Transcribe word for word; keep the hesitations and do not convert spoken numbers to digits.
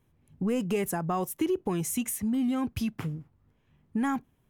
wey get about three point six million pipo. Na